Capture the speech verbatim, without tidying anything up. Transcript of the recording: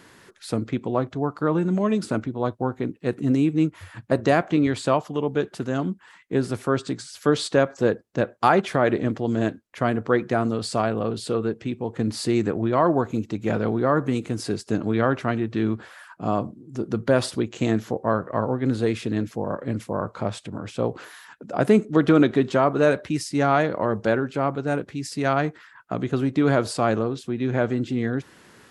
Some people like to work early in the morning. Some people like working in, in the evening. Adapting yourself a little bit to them is the first first step that that I try to implement, trying to break down those silos so that people can see that we are working together. We are being consistent. We are trying to do uh, the, the best we can for our, our organization and for our, and for our customers. So I think we're doing a good job of that at P C I, or a better job of that at P C I, uh, because we do have silos. We do have engineers.